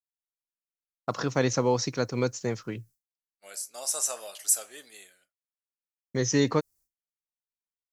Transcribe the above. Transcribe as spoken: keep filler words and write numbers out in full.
Après, il fallait savoir aussi que la tomate, c'était un fruit. Ouais, non, ça, ça va, je le savais, mais. euh, Mais c'est quoi?